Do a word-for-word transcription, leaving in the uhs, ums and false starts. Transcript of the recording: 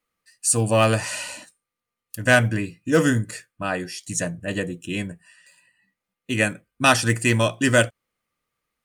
Szóval Wembley, jövünk május tizennegyedikén. Igen, második téma, Liverpool